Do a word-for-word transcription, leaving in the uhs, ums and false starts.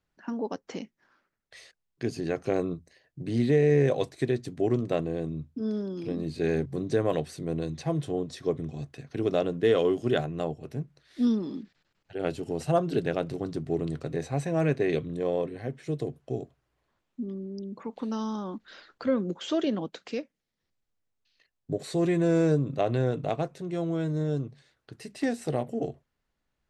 한 것 같아. 그래서 약간 미래에 어떻게 될지 모른다는 그런 음, 이제 문제만 없으면은 참 좋은 직업인 것 같아. 그리고 나는 내 얼굴이 안 나오거든. 음, 그래가지고 사람들이 내가 누군지 모르니까 내 사생활에 대해 염려를 할 필요도 없고. 음, 그렇구나. 그럼 목소리는 어떻게? 목소리는 나는 나 같은 경우에는 그 티티에스라고